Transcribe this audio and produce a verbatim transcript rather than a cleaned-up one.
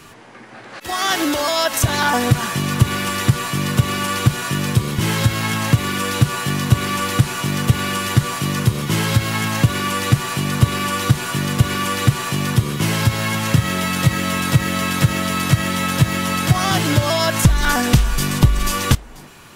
One more time. One more time.